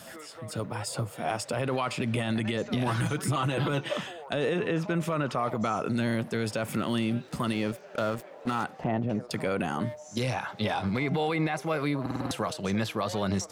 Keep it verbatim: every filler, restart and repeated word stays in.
so so fast. I had to watch it again to get yeah. more notes on it, but it, it's been fun to talk about, and there there was definitely plenty of, of not tangents to go down. Yeah, yeah. We well, we that's what we miss Russell. We miss Russell and his